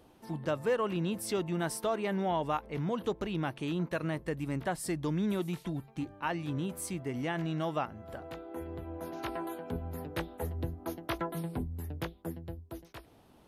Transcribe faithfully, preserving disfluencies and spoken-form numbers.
Fu davvero l'inizio di una storia nuova e molto prima che Internet diventasse dominio di tutti, agli inizi degli anni novanta.